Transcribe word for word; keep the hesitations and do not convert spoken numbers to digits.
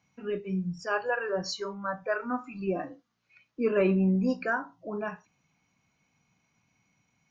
repensar la relación materno-filial y reivindica una